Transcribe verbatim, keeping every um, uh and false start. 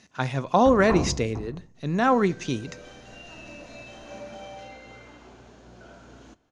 I have already stated, and now repeat,